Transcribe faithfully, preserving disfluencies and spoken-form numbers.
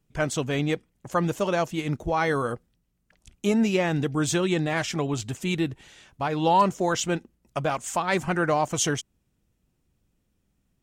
Pennsylvania, from the Philadelphia Inquirer. In the end, the Brazilian national was defeated by law enforcement, about five hundred officers.